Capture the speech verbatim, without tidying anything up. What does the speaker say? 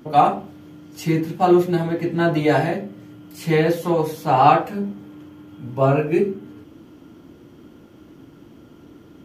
का क्षेत्रफल उसने हमें कितना दिया है, छह सौ साठ वर्ग